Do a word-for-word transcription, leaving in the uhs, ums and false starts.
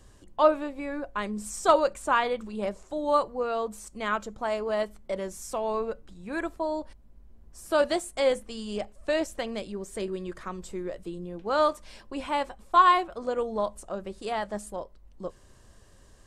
Overview, I'm so excited. We have four worlds now to play with. It is so beautiful. So this is the first thing that you will see when you come to the new world. We have five little lots over here. This lot look